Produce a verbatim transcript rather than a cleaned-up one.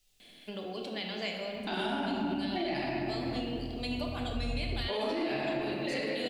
Đồ trong này nó rẻ hơn. À, mình, thế à? Vâng, mình mình gốc Hà Nội mình biết mà. Ồ, thế à? Ví dụ như